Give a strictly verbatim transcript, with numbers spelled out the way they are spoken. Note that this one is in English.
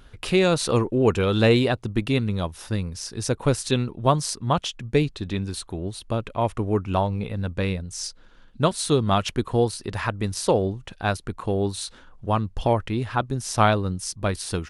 Chaos or order lay at the beginning of things is a question once much debated in the schools, but afterward long in abeyance. Not so much because it had been solved, as because one party had been silenced by social